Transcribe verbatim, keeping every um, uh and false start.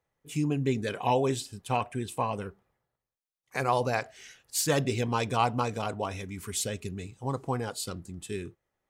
human being that always talked to his Father and all that, said to him, my God, my God, why have you forsaken me? I want to point out something too.